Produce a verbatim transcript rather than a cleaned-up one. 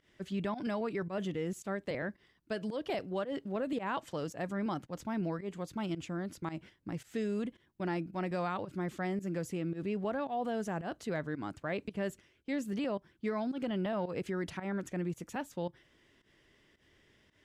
If you don't know what your budget is, start there. But look at what is, what are the outflows every month? What's my mortgage? What's my insurance? My my food? When I want to go out with my friends and go see a movie, what do all those add up to every month, right? Because here's the deal. You're only going to know if your retirement's going to be successful